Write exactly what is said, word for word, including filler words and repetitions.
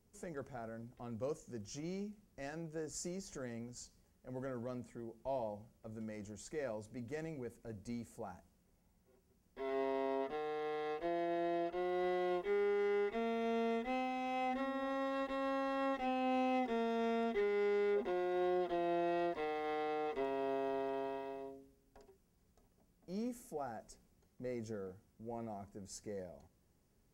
finger pattern on both the G and the C strings, and we're going to run through all of the major scales, beginning with a D flat. E flat major one octave scale.